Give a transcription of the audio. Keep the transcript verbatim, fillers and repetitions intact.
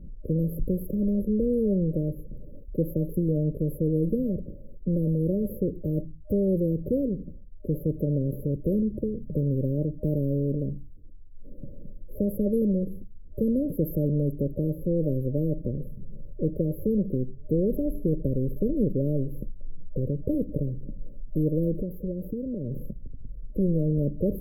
que las pestañas longas que facían que ese ollar enamorase a todo aquel que se tomase tiempo de mirar para ela. Xa sabemos que non se fai moito caso das datas e que a xente todas se parecen iguais, pero Petra, igual que as súas irmás, tiña unha